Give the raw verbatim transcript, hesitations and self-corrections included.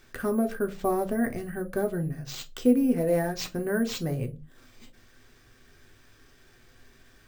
come of her father and her governess? Kitty had asked the nursemaid.